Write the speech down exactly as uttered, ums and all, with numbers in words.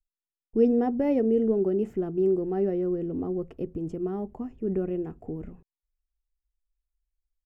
Winy mabeyo miluongo ni flamingo maywayo welo mawuok e pinje maoko yudore Nakuru.